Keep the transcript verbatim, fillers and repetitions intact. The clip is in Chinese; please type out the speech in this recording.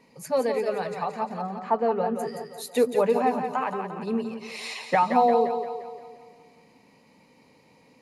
测的这个卵巢，它可能它的卵子就我这个还很大，就是五厘米，然后。